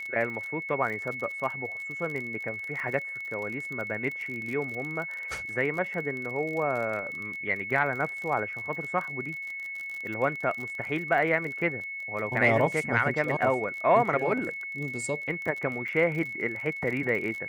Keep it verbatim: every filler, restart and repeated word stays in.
لا، المفروض طبعا يصدق صاحبه، خصوصا ان كان في حاجات في الكواليس ما بانتش ليهم هما، زي مشهد ان هو م- يعني جه على نفسه علشان خاطر صاحبه دي، اللي هو انت مستحيل بقى يعمل كده، هو لو هو كان ما عايز يعمل كده يعرفش، كان ما عمل كانش كده من يعرف، الاول. اه، ما ما كانش انا بقول يعرف. لك، مم، بالظبط. انت كمشاهد الحته دي ضايقتك،